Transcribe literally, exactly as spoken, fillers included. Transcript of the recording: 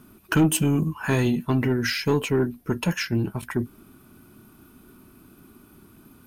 Khonsu Hay under sheltered protection after